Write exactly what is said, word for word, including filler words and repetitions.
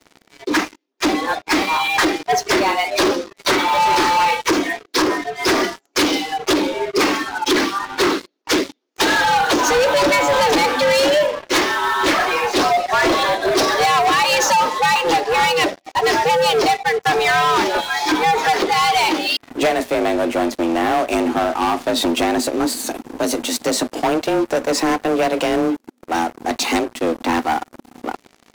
Let's forget it. So you think this is a victory? Yeah, why are you so frightened of hearing a, an opinion different from your own? You're pathetic. Janice Fiamengo joins me now in her office. And Janice, it must, was it just disappointing that this happened yet again? Uh, attempt to, to have a,